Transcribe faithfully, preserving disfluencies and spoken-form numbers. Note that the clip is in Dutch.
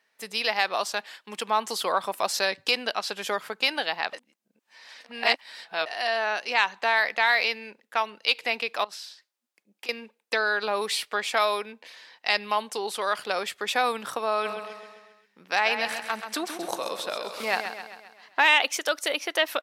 te dealen hebben als ze moeten mantelzorgen of als ze, kinder, als ze de zorg voor kinderen hebben. Nee. Uh, uh, ja, daar, daarin kan ik denk ik als kinderloos persoon en mantelzorgloos persoon gewoon weinig aan toevoegen of zo. Ja. Ja. Maar ja, ik zit ook te, ik zit even